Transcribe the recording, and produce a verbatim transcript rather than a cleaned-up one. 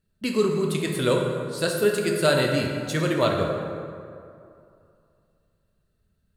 కంటికురుపు చికిత్సలో శస్త్రచికిత్స అనేది చివరి మార్గం.